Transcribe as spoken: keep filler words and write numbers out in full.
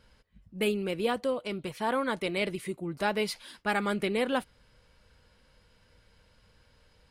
De inmediato empezaron a tener dificultades para mantener la